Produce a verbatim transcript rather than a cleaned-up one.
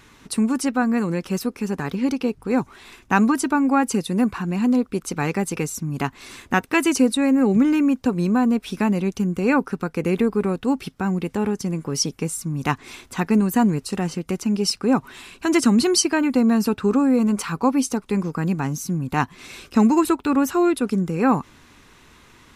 중부지방은 오늘 계속해서 날이 흐리겠고요. 남부지방과 제주는 밤에 하늘빛이 맑아지겠습니다. 낮까지 제주에는 오 밀리미터 미만의 비가 내릴 텐데요. 그 밖에 내륙으로도 빗방울이 떨어지는 곳이 있겠습니다. 작은 우산 외출하실 때 챙기시고요. 현재 점심시간이 되면서 도로 위에는 작업이 시작된 구간이 많습니다. 경부고속도로 서울 쪽인데요.